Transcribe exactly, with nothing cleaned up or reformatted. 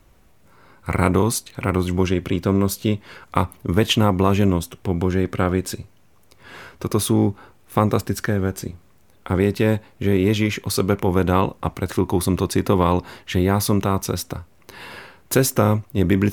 Radosť, radosť v Božej prítomnosti a večná blaženosť po Božej pravici. Toto sú fantastické veci. A viete, že Ježiš o sebe povedal, a pred chvíľkou som to citoval, že ja som tá cesta. Cesta je biblická